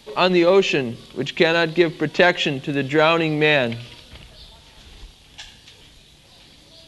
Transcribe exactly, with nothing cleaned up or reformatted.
on the ocean which cannot give protection to the drowning man.